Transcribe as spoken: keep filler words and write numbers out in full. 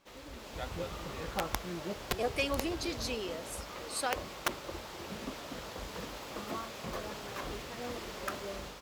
Eu tenho vinte dias. Só